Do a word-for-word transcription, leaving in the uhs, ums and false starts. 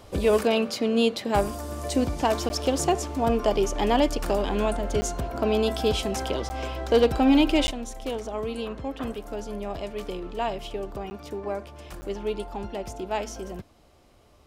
You're going to need to have two types of skill sets, one that is analytical and one that is communication skills. So the communication skills are really important because in your everyday life you're going to work with really complex devices. And